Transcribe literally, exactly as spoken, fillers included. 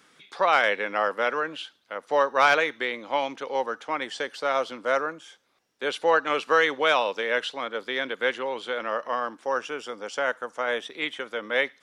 Pride in our veterans, uh, Fort Riley being home to over twenty-six thousand veterans. This fort knows very well the excellence of the individuals in our armed forces and the sacrifice each of them make